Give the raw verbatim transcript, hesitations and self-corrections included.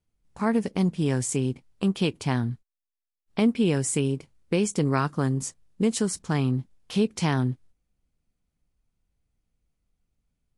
Part of N P O Seed, in Cape Town. N P O Seed, based in Rocklands, Mitchells Plain, Cape Town.